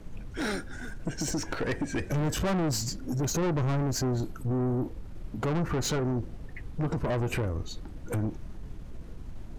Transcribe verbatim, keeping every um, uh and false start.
This is crazy. And what's funny is the story behind this is we were going for a certain, looking for other trailers, and